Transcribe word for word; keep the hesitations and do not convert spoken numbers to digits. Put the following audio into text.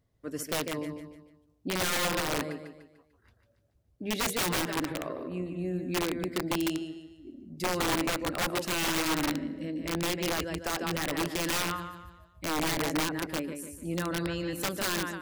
for the schedule. You know, like, you just don't have control. You you you you can be doing working overtime, and, and, and maybe like you thought you had a weekend off, and that is not the case. You know what I mean? And sometimes